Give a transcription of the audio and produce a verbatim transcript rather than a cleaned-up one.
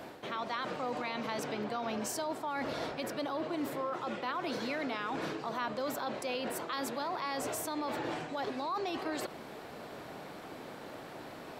how that program has been going so far. It's been open for about a year now. I'll have those updates as well as some of what lawmakers